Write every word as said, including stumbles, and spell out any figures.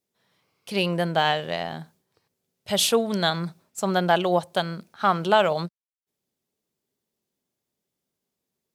kring den där eh, personen som den där låten handlar om.